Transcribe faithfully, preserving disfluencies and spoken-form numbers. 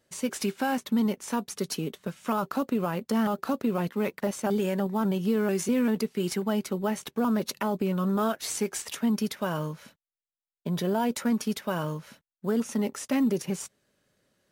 sixty-first minute substitute for Fra copyright Dow copyright Rick Vesely in a one to zero defeat away to West Bromwich Albion on March sixth twenty twelve. In July twenty twelve, Wilson extended his